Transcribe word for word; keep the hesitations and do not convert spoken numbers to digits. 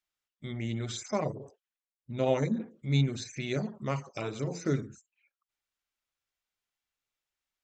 minus v. neun minus vier macht also fünf.